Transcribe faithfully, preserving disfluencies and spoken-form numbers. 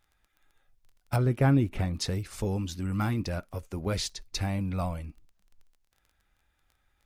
Allegheny County forms the remainder of the west town line.